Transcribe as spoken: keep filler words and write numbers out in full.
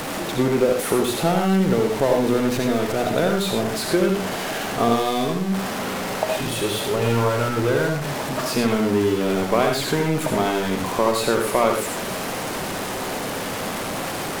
booted up first time, no problems or anything like that there, so that's good. Um, she's just laying right under there. You can see I'm in the uh, buy screen for my Crosshair five